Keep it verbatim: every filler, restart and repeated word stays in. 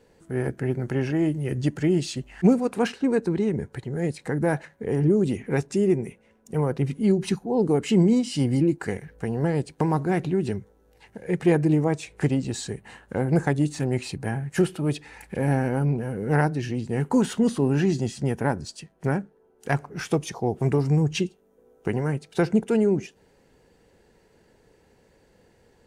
перенапряжения, депрессий. Мы вот вошли в это время, понимаете, когда люди растеряны. Вот. И, и у психолога вообще миссия великая, понимаете, помогать людям преодолевать кризисы, находить самих себя, чувствовать э, радость жизни. Какой смысл в жизни, если нет радости? Да? А что психолог? Он должен научить, понимаете? Потому что никто не учит.